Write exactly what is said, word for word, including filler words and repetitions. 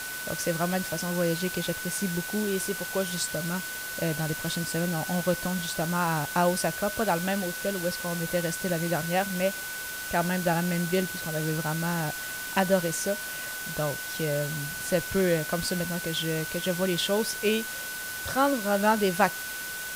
Donc, c'est vraiment une façon de voyager que j'apprécie beaucoup et c'est pourquoi, justement, euh, dans les prochaines semaines, on, on retourne justement à, à Osaka. Pas dans le même hôtel où est-ce qu'on était resté l'année dernière, mais quand même dans la même ville puisqu'on avait vraiment adoré ça. Donc, euh, c'est un peu comme ça maintenant que je, que je vois les choses et prendre vraiment des vacances.